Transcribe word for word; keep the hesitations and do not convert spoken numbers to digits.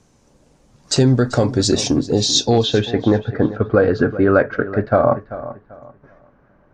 Timbre composition is also significant for players of the electric guitar.